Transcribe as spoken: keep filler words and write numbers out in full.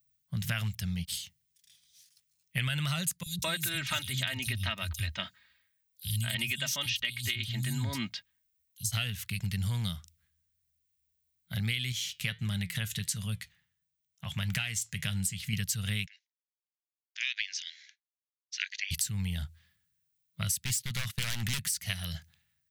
und wärmte mich. In meinem Halsbeutel fand ich einige Tabakblätter. Einige davon steckte ich in den Mund. Das half gegen den Hunger. Allmählich kehrten meine Kräfte zurück. Auch mein Geist begann sich wieder zu regen. »Robinson«, sagte ich zu mir, »was bist du doch für ein Glückskerl.